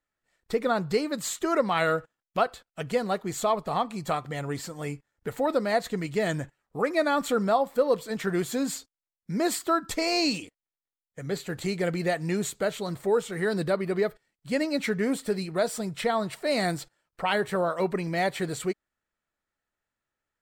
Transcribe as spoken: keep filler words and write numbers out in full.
taking on David Stoudemire. But again, like we saw with the Honky Tonk Man recently, before the match can begin, ring announcer Mel Phillips introduces Mister T. And Mister T going to be that new special enforcer here in the W W F, getting introduced to the Wrestling Challenge fans prior to our opening match here this week.